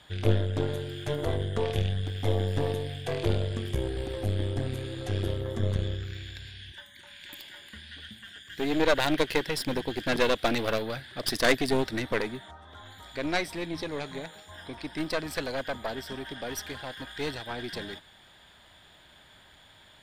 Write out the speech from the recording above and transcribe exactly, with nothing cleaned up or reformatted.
तो ये मेरा धान का खेत है, इसमें देखो कितना ज़्यादा पानी भरा हुआ है। अब सिंचाई की जरूरत नहीं पड़ेगी। गन्ना इसलिए नीचे लुढ़क गया क्योंकि तीन चार दिन से लगातार बारिश हो रही थी। बारिश के साथ में तेज़ हवाएं भी चल रही थी।